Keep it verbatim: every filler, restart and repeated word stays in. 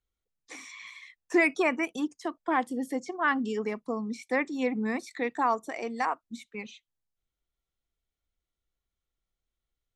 Türkiye'de ilk çok partili seçim hangi yıl yapılmıştır? yirmi üç, kırk altı, elli, altmış bir.